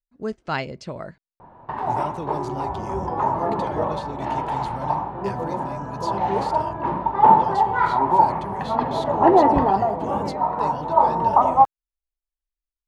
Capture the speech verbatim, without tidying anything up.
with Viator. Without the ones like you, who work tirelessly to keep things running, everything would simply stop. Hospitals, factories, schools, and power plants, they all depend on you.